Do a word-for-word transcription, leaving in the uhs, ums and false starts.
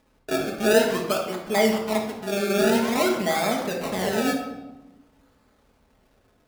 First we've got this close pocket movement, nice, good toes.